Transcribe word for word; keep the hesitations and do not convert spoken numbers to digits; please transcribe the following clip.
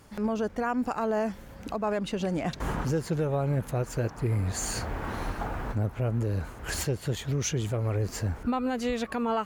Może Trump, ale obawiam się, że nie. Zdecydowany facet jest. Naprawdę chce coś ruszyć w Ameryce. Mam nadzieję, że Kamala